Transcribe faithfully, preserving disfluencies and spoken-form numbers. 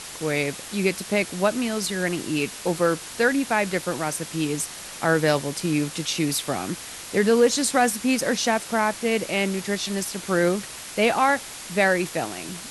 microwave. You get to pick what meals you're going to eat. Over thirty-five different recipes are available to you to choose from. Their delicious recipes are chef crafted and nutritionist approved. They are very filling.